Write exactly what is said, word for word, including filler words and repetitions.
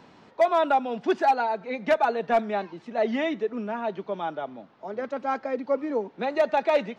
Commandant fusala gebale damiandi sila yeide dun na haju commandant on de tata kaydi ko biro men je takaydi